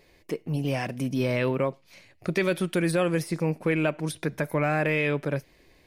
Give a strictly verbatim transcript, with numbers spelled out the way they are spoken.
miliardi di euro. Poteva tutto risolversi con quella pur spettacolare operazione